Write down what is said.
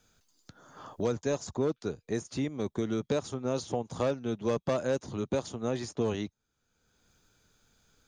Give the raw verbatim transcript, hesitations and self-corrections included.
Walter Scott estime que le personnage central ne doit pas être le personnage historique.